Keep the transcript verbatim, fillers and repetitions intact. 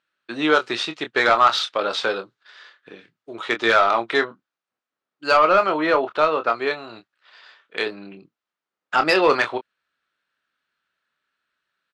Liberty City pega más para ser eh, un G T A, aunque la verdad me hubiera gustado también en... A mí algo que me